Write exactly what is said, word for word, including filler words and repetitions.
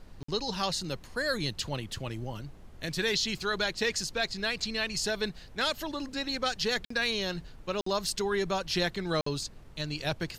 Little House on the Prairie in twenty twenty-one. And today's She Throwback takes us back to nineteen ninety-seven, not for a little ditty about Jack and Diane, but a love story about Jack and Rose and the epic